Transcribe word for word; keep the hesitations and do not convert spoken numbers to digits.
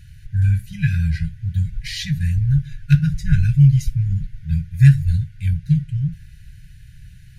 Le village de Chévennes appartient à l'arrondissement de Vervins et au canton